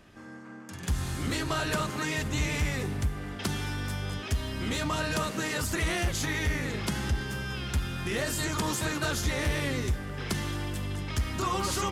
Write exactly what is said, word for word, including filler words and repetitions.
Мимолетные дни, мимолетные встречи, песни грустных дождей, душу